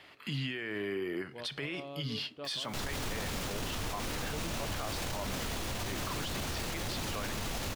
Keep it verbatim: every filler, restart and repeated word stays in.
I øh, tilbage i sæson tre af vores program, der havde en podcast om øh, kunstig intelligens i fløjning.